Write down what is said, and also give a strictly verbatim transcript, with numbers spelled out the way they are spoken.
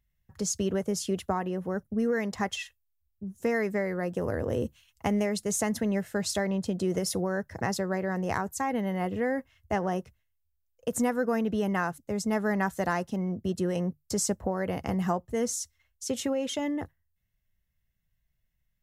to speed with his huge body of work. We were in touch very, very regularly. And there's this sense when you're first starting to do this work as a writer on the outside and an editor that like, it's never going to be enough. There's never enough that I can be doing to support and help this situation.